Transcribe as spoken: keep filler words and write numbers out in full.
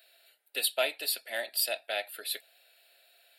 Despite this apparent setback for security,